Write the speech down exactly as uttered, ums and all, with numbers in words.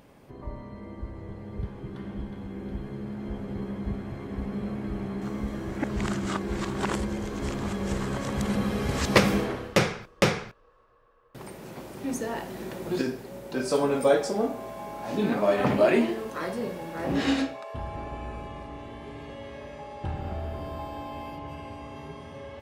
Who's that? Did, did someone invite someone? I didn't invite anybody. I didn't invite anybody.